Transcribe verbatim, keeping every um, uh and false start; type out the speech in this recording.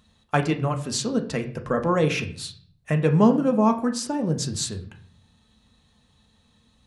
I did not facilitate the preparations, and a moment of awkward silence ensued.